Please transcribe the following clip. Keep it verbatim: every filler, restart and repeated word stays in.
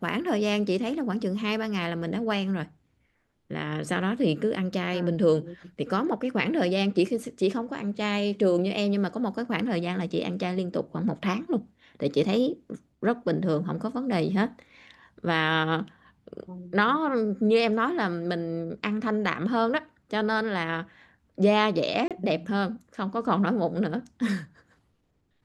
Khoảng thời gian chị thấy là khoảng chừng hai ba ngày là mình đã quen rồi, là sau đó thì cứ ăn chay bình thường. Thì có một cái khoảng thời gian chị chị không có ăn chay trường như em, nhưng mà có một cái khoảng thời gian là chị ăn chay liên tục khoảng một tháng luôn, thì chị thấy rất bình thường, không có vấn đề gì hết. Và nó như em nói là mình ăn thanh đạm hơn đó, cho nên là da dẻ đẹp hơn, không có còn nổi mụn nữa.